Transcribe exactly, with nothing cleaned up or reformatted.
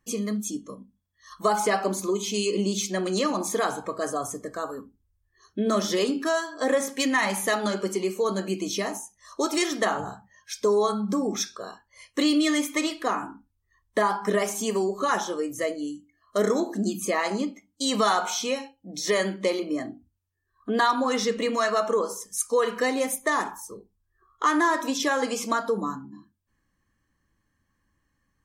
сильным типом. Во всяком случае, лично мне он сразу показался таковым. Но Женька, распинаясь со мной по телефону битый час, утверждала, что он душка, примилый старикан, так красиво ухаживает за ней, рук не тянет и вообще джентльмен. На мой же прямой вопрос, сколько лет старцу, она отвечала весьма туманно.